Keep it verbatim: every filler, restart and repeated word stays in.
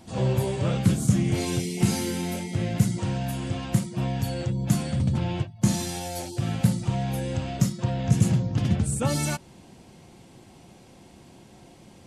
over the sea. Sometimes